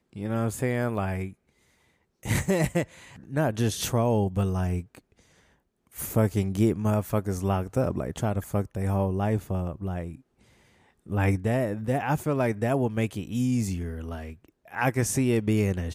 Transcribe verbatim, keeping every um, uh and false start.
You know what I'm saying? Like, not just troll, but like fucking get motherfuckers locked up. Like, try to fuck their whole life up. Like, like that, that, I feel like that will make it easier. Like, I could see it being a